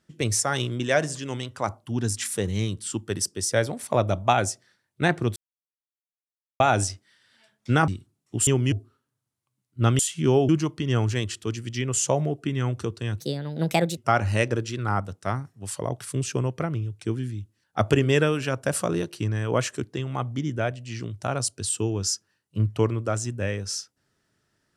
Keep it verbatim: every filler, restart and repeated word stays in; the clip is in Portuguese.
pensar em milhares de nomenclaturas diferentes, super especiais. Vamos falar da base, né, produção? Base. Na o senhor mil, na minha C E O de opinião, gente, tô dividindo só uma opinião que eu tenho aqui. Eu não, não quero ditar regra de nada, tá? Vou falar o que funcionou pra mim, o que eu vivi. A primeira eu já até falei aqui, né? Eu acho que eu tenho uma habilidade de juntar as pessoas em torno das ideias.